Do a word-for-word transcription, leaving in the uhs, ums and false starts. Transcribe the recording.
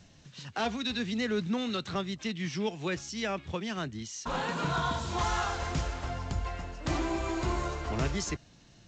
À vous de deviner le nom de notre invité du jour. Voici un premier indice. Mon indice est